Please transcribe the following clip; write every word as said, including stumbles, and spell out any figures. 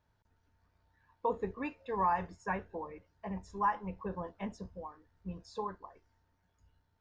Both the Greek-derived "xiphoid" and its Latin equivalent "ensiform" mean sword-like.